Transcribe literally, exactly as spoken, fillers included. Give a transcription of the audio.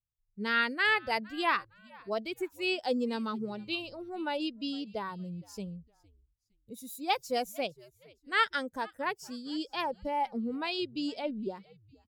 Na na dade a wɔde tete anyinam ahoɔden nhoma yi bi da ne nkyɛn. Nsusuye kyerɛ sɛ na anka krakye yi ɛɛpɛ nhoma yi bi awia.